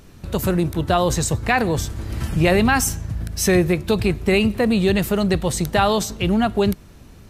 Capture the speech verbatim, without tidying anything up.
Fueron imputados esos cargos y además se detectó que treinta millones fueron depositados en una cuenta